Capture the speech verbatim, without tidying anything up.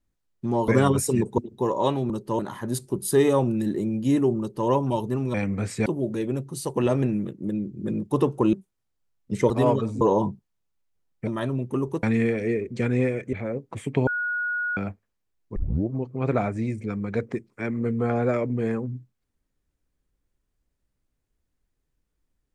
هم واخدينها فاهم بس بس من القرآن ومن التوراة، من أحاديث قدسية ومن الإنجيل ومن التوراة، هم واخدينه من فاهم بس يعني. كتب وجايبين القصة كلها من من من كتب كلها، مش واخدينه اه من بس القرآن، مجمعينه من كل كتب. يعني يعني قصته هو مرات العزيز لما جت ما